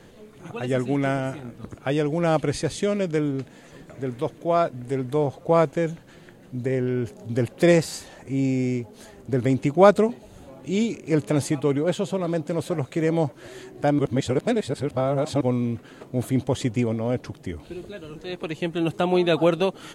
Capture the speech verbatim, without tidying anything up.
Hay alguna, hay algunas apreciaciones del, del dos del dos cuáter, del, del tres y del veinticuatro y el transitorio. Eso solamente nosotros queremos dar con un fin positivo, no destructivo. Pero claro, ustedes, por ejemplo, no están muy de acuerdo